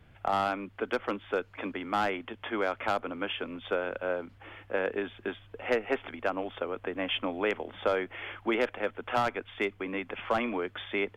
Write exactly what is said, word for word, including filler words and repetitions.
Um, the difference that can be made to our carbon emissions uh, uh, uh, is, is ha- has to be done also at the national level. So we have to have the targets set, we need the framework set,